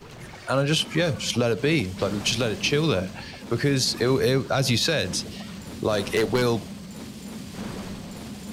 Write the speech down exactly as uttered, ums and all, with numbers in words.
and I just yeah, just let it be, like just let it chill there, because it, it as you said, like it will